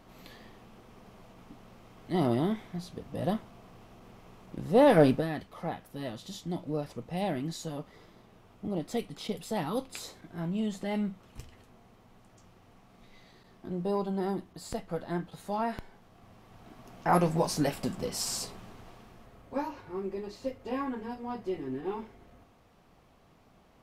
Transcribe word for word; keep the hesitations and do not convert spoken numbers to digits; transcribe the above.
There we are, that's a bit better. Very bad crack there, it's just not worth repairing, so I'm going to take the chips out and use them and build a separate amplifier out of what's left of this. Well, I'm going to sit down and have my dinner now.